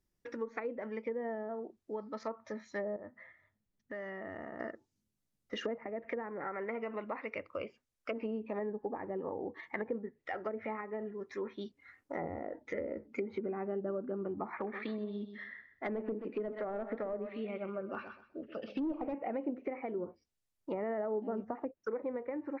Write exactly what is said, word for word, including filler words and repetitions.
رحت بورسعيد قبل كده واتبسطت في في في شوية حاجات كده عم- عملناها جنب البحر، كانت كويسة. كان في كمان ركوب عجل وأماكن بتأجري فيها عجل وتروحي آه، ت- تمشي بالعجل دوت جنب البحر. وفي أماكن كتيرة بتعرفي تقعدي فيها جنب البحر، وفي حاجات أماكن كتيرة حلوة. يعني أنا لو مم. بنصحك تروحي مكان، تروحي